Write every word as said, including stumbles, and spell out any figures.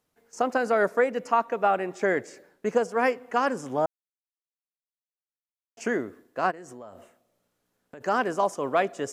sometimes are afraid to talk about in church because, right, God is love. True, God is love. But God is also righteous